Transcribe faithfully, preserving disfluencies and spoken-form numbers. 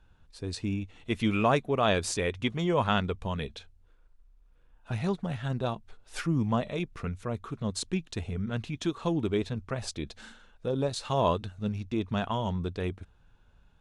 says he, if you like what I have said, give me your hand upon it. I held my hand up through my apron, for I could not speak to him, and he took hold of it and pressed it, though less hard than he did my arm the day before.